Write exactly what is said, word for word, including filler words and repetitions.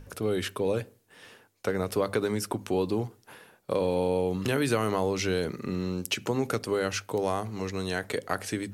k tvojej škole, tak na tú akademickú pôdu. O, mňa by zaujímalo, že či ponúka tvoja škola možno nejaké aktivity